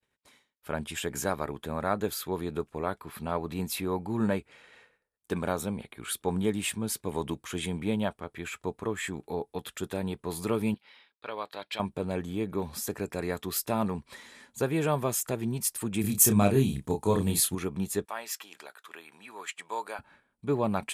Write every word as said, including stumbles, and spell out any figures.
Franciszek zawarł tę radę w słowie do Polaków na audiencji ogólnej. Tym razem, jak już wspomnieliśmy, z powodu przeziębienia papież poprosił o odczytanie pozdrowień prałata Ciampanelliego z sekretariatu stanu. Zawierzam was stawiennictwu dziewicy Maryi, pokornej służebnicy pańskiej, dla której miłość Boga była naczelna.